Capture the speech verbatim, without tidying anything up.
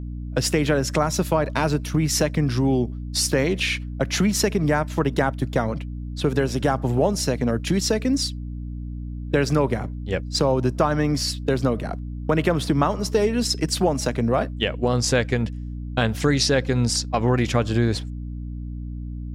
a stage that is classified as a three second rule stage, a three second gap for the gap to count. So if there's a gap of one second or two seconds, there's no gap. Yep. So the timings, there's no gap. When it comes to mountain stages, it's one second, right? Yeah, one second and three seconds. I've already tried to do this